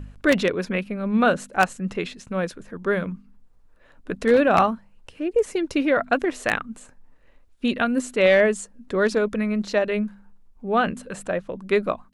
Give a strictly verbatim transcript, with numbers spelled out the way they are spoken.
Bridget was making a most ostentatious noise with her broom. But through it all, Katy seemed to hear other sounds. Feet on the stairs, doors opening and shutting, once a stifled giggle.